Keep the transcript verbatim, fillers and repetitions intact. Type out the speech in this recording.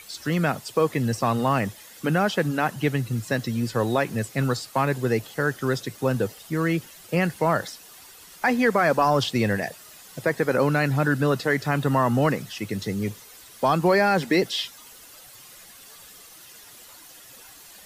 stream outspokenness online, Minaj had not given consent to use her likeness and responded with a characteristic blend of fury and farce. I hereby abolish the internet. Effective at oh nine hundred military time tomorrow morning, she continued. Bon voyage, bitch.